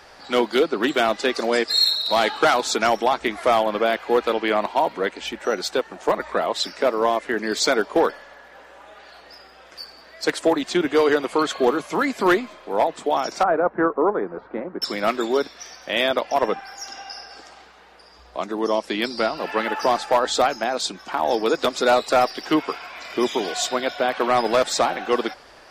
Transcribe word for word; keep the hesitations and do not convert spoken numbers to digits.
No good. The rebound taken away by Krause, and now blocking foul in the backcourt. That'll be on Halbrecht as she tried to step in front of Krause and cut her off here near center court. six forty-two to go here in the first quarter. three three. We're all twi- tied up here early in this game between Underwood and Audubon. Underwood off the inbound. They'll bring it across far side. Madison Powell with it. Dumps it out top to Cooper. Cooper will swing it back around the left side and go to the